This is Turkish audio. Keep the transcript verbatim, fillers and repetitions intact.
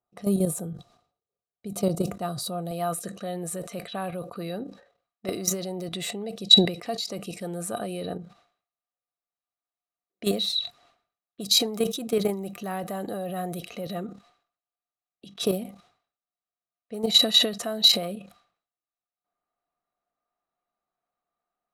yazın. Bitirdikten sonra yazdıklarınızı tekrar okuyun ve üzerinde düşünmek için birkaç dakikanızı ayırın. bir. İçimdeki derinliklerden öğrendiklerim. iki. Beni şaşırtan şey.